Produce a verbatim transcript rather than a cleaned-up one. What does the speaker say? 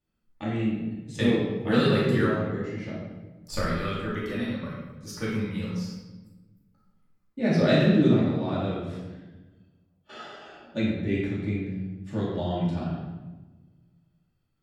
I mean, And so I really, like, remember your, um grocery shop sorry, your, like, your beginning of, like, just cooking meals. yeah, so I didn't do, like, a lot of, like, big cooking for a long time.